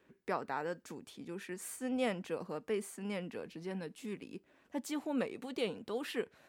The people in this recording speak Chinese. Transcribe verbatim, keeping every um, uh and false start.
表达的主题就是思念者和被思念者之间的距离，它几乎每一部电影都是